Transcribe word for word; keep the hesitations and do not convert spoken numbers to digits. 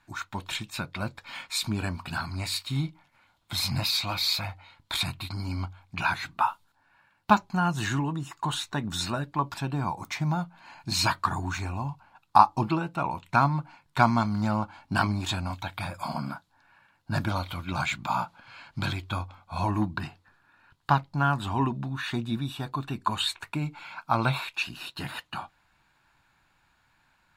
už po třicet let směrem k náměstí, vznesla se před ním dlažba. Patnáct žulových kostek vzlétlo před jeho očima, zakroužilo a odlétalo tam, kam měl namířeno také on. Nebyla to dlažba, byly to holuby. Patnáct holubů šedivých jako ty kostky a lehčích těchto.